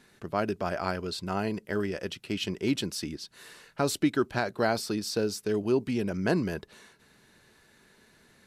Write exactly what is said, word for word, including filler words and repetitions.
provided by Iowa's nine area education agencies. House Speaker Pat Grassley says there will be an amendment